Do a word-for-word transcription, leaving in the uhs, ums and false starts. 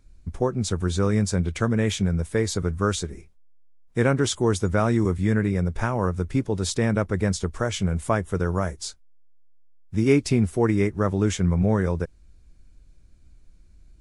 Importance of resilience and determination in the face of adversity. It underscores the value of unity and the power of the people to stand up against oppression and fight for their rights. The eighteen forty-eight Revolution Memorial Day.